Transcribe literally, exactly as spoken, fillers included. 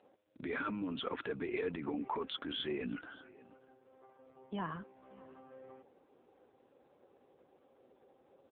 Wir haben uns auf der Beerdigung kurz gesehen. Ja.